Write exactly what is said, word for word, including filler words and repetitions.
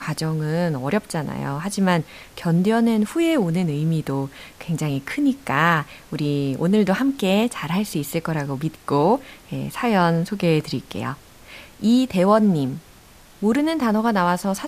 과정은 어렵잖아요. 하지만 견뎌낸 후에 오는 의미도 굉장히 크니까 우리 오늘도 함께 잘할 수 있을 거라고 믿고 예, 사연 소개해 드릴게요. 이대원님, 모르는 단어가 나와서